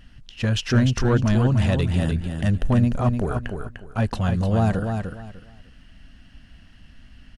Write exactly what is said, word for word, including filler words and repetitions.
Gesturing toward my own head again and pointing upward, I climbed the ladder.